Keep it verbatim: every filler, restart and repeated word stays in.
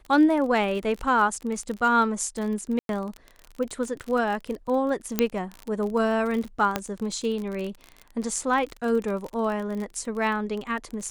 On their way they passed Mister Barmerston's mill, which was at work in all its vigour with a whir and buzz of machinery and a slight odour of oil in its surrounding atmosphere.